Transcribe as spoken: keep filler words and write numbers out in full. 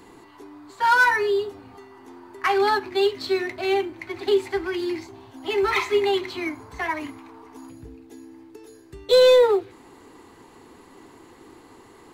Sorry! I love nature and the taste of leaves, and mostly nature. Sorry. Ew!